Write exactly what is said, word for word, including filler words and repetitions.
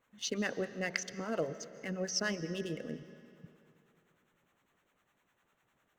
She met with Next Models and was signed immediately.